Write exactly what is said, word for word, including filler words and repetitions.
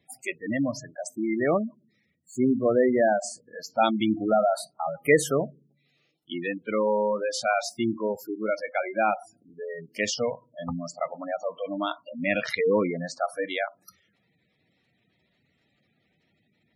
que tenemos en Castilla y León. Cinco de ellas están vinculadas al queso y dentro de esas cinco figuras de calidad del queso en nuestra comunidad autónoma emerge hoy en esta feria